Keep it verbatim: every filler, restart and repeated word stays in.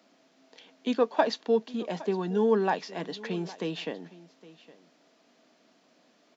It got quite spooky as there were no lights at the train station.